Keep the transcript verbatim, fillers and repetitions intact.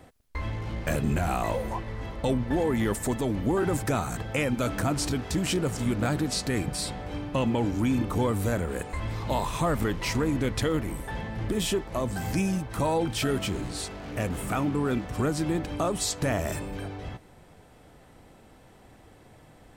And now, a warrior for the Word of God and the Constitution of the United States, a Marine Corps veteran, a Harvard-trained attorney, Bishop of The Called Churches, and founder and president of STAND.